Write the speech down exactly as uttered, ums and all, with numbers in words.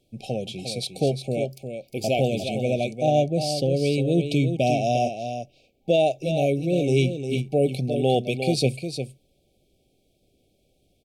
apologies. It's corporate, corporate exactly. apology, where they're like, oh, we're oh, sorry, sorry, we'll do we'll better. Do better. But, you know, really, really you've broken, you've broken the law because, the law because of...